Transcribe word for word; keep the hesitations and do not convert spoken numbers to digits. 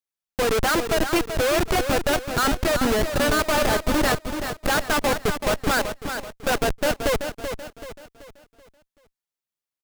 परिणाम करपी चडशे घटक आमच्या नियंत्रणा भायर आशिल्ल्यान जाता हो दुख्खटमार प्रबंधक